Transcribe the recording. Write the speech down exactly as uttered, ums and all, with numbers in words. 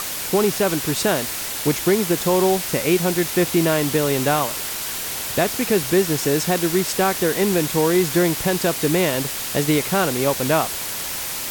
twenty-seven percent, which brings the total to eight hundred fifty-nine billion dollars. That's because businesses had to restock their inventories during pent-up demand as the economy opened up.